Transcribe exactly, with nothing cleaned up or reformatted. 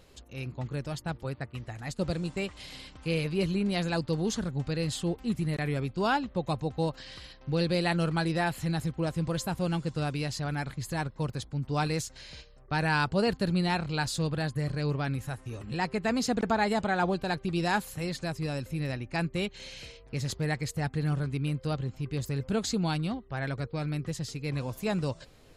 en concreto hasta Poeta Quintana. Esto permite que diez líneas del autobús recuperen su itinerario habitual. Poco a poco vuelve la normalidad en la circulación por esta zona, aunque todavía se van a registrar cortes puntuales para poder terminar las obras de reurbanización. La que también se prepara ya para la vuelta a la actividad es la Ciudad del Cine de Alicante, que se espera que esté a pleno rendimiento a principios del próximo año, para lo que actualmente se sigue negociando.